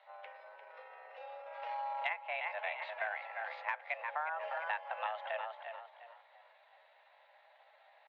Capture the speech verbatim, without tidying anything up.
Decades of experience have confirmed that the most